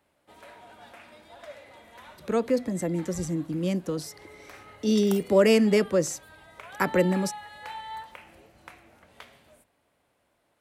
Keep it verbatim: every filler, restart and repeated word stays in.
propios pensamientos y sentimientos, y por ende, pues, aprendemos